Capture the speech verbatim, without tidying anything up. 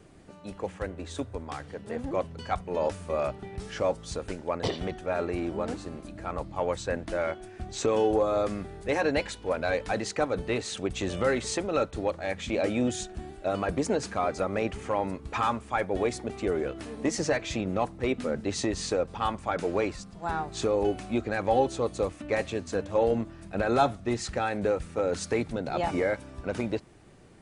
eco-friendly supermarket. They've mm-hmm. got a couple of uh, shops. I think one is in Mid-Valley, mm-hmm. one is in Ikano Power Center. So um, they had an expo, and I, I discovered this, which is very similar to what I actually I use. Uh, my business cards are made from palm fiber waste material. Mm-hmm. This is actually not paper. This is uh, palm fiber waste. Wow. So you can have all sorts of gadgets at home. And I love this kind of uh, statement up yeah. here. And I think this